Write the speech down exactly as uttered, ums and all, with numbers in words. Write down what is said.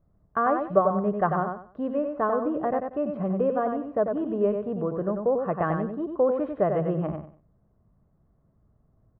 Ice bomb ने कहा कि वे सऊदी अरब के झंडे वाली सभी बियर की बोतलों को हटाने की कोशिश कर रहे हैं।